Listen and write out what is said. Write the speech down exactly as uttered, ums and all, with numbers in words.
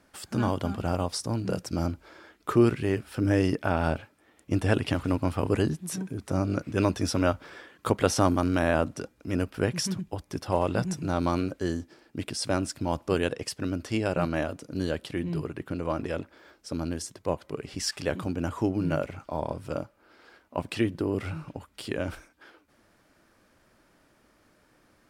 Hälften av dem på det här avståndet. Men curry för mig är inte heller kanske någon favorit. Mm. Utan det är någonting som jag kopplar samman med min uppväxt, mm. åttiotalet. Mm. När man i mycket svensk mat började experimentera med nya kryddor. Mm. Det kunde vara en del som man nu ser tillbaka på, hiskliga kombinationer mm. av, av kryddor och...